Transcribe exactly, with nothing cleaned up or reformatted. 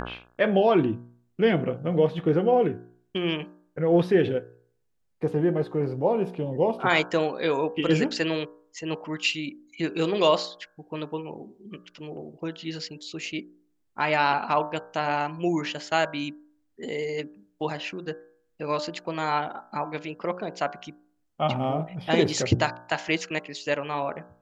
É mole. Lembra? Não gosto de coisa mole. Hum. Ou seja, quer saber mais coisas moles que eu não gosto? Ah, então, eu, por Queijo? exemplo, você não, você não curte... Eu, eu não gosto, tipo, quando eu vou no, tipo, no rodízio, assim, de sushi, aí a alga tá murcha, sabe? É, borrachuda. Eu gosto de quando a alga vem crocante, sabe? Que, tipo, Aham, aí diz fresca. que tá, tá fresco, né? Que eles fizeram na hora.